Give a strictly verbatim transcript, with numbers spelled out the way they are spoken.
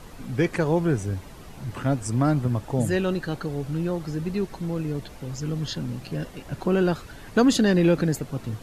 די קרוב לזה, מבחינת זמן ומקום. זה לא נקרא קרוב. ניו יורק זה בדיוק כמו להיות פה, זה לא משנה. כי הכל הלך, לא משנה, אני לא אכנס לפרטים.